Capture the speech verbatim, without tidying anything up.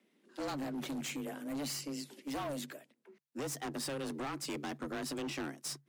I love having Tim Cheetah on. I just, he's, he's always good. This episode is brought to you by Progressive Insurance.